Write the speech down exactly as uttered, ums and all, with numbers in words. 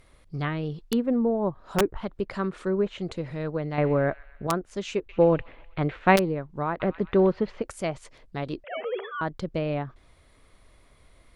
Nay, even more, hope had become fruition to her when they were once a shipboard, and failure right at the doors of success made it hard to bear.